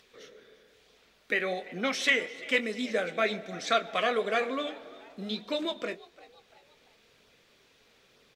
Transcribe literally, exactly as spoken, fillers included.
Pero no sé qué medidas va a impulsar para lograrlo, ni cómo pretende.